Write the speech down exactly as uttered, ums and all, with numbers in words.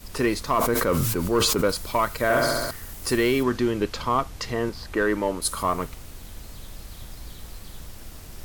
today's topic of the worst, the best podcast. Today we're doing the top ten scary moments caught on